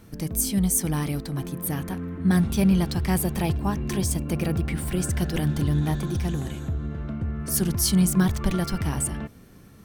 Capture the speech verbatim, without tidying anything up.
Protezione solare automatizzata, mantieni la tua casa tra i quattro e i sette gradi più fresca durante le ondate di calore. Soluzioni smart per la tua casa.